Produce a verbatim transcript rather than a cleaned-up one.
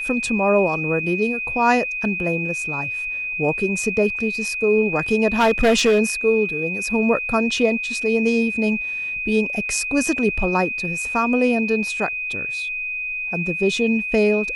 from tomorrow onward leading a quiet and blameless life, walking sedately to school, working at high pressure in school, doing his homework conscientiously in the evening, being exquisitely polite to his family and instructors. And the vision failed